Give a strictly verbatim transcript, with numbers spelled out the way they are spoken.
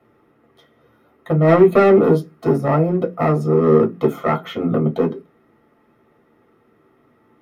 CanaryCal is designed as a diffraction limited.